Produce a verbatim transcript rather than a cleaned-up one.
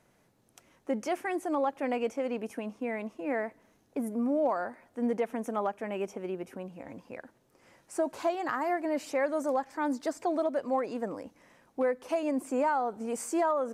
The difference in electronegativity between here and here is more than the difference in electronegativity between here and here. So K and I are going to share those electrons just a little bit more evenly, where K and Cl, the Cl is